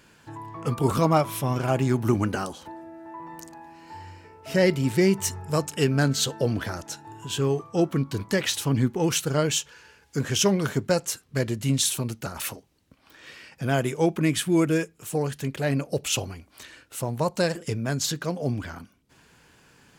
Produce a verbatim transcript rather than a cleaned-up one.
Een programma van Radio Bloemendaal. Gij die weet wat in mensen omgaat. Zo opent een tekst van Huub Oosterhuis een gezongen gebed bij de dienst van de tafel. En na die openingswoorden volgt een kleine opsomming van wat er in mensen kan omgaan.